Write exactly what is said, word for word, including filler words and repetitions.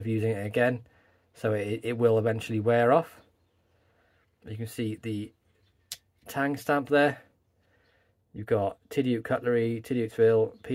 using it again, so it, it will eventually wear off. You can see the Tang stamp there. You've got Tidioute Cutlery, Tidioute Twill,